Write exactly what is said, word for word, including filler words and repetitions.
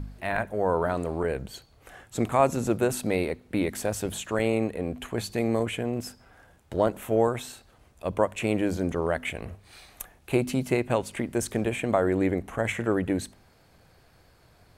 at or around the ribs. Some causes of this may be excessive strain in twisting motions, blunt force, abrupt changes in direction. K T tape helps treat this condition by relieving pressure to reduce